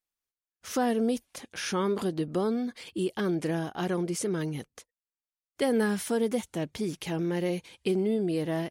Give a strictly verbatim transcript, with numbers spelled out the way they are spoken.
Charmigt Chambre de Bonne i andra arrondissemanget. Denna före detta pikammare är numera